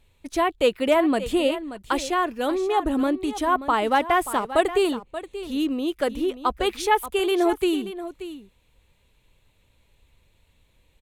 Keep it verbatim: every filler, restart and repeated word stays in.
च्या टेकड्यांमध्ये अशा रम्य भ्रमंतीच्या पायवाटा सापडतील ही मी कधी अपेक्षाच केली नव्हती.